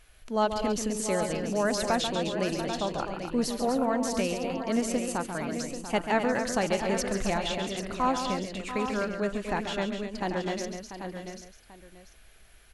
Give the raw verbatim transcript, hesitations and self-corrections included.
Loved him sincerely, more especially Lady Matilda, whose forlorn state and innocent sufferings had ever excited his compassion and caused him to treat her with affection, tenderness, tenderness.